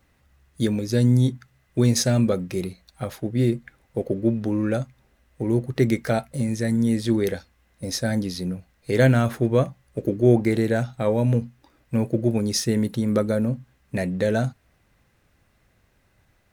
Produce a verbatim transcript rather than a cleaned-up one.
ye muzannyi w'ensambaggere afubye okugubbulula olw'okutegeka enzannyo eziwera ensangi zino era n'afuba okugwogerera awamu n'okugubunyisa emitimbagano naddala